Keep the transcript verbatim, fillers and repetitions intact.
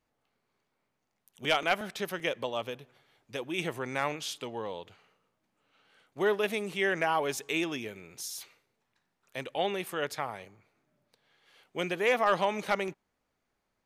We ought never to forget, beloved, that we have renounced the world. We're living here now as aliens, and only for a time. When the day of our homecoming